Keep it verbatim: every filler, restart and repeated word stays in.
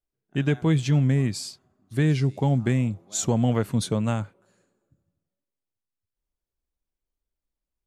E depois de um mês, veja o quão bem sua mão vai funcionar.